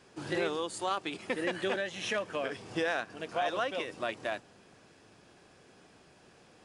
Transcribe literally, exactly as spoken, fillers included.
Yeah, a little sloppy. You didn't do it as your show car. Yeah, I like it like that.